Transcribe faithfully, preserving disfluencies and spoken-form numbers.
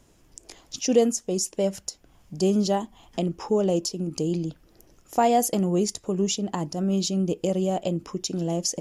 Students face theft, danger, and poor lighting daily. Fires and waste pollution are damaging the area and putting lives